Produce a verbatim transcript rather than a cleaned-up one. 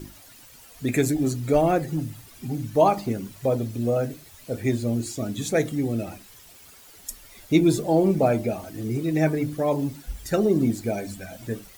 because it was God who, who bought him by the blood of his own son, just like you and I. He was owned by God, and he didn't have any problem telling these guys that, that